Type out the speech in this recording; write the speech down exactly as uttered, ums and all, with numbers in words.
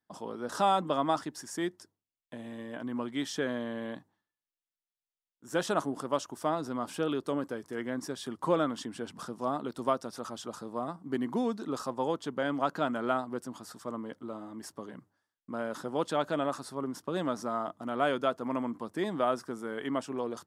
אחרי זה. אחד, ברמה הכי בסיסית, אני מרגיש שזה שאנחנו חברה שקופה, זה מאפשר לרתום את האינטליגנציה של כל האנשים שיש בחברה, לטובת ההצלחה של החברה, בניגוד לחברות שבהן רק ההנהלה בעצם חשופה למספרים. בחברות שרק ההנהלה חשופה למספרים, אז ההנהלה יודעת המון המון פרטים, ואז כזה, אם משהו לא הולך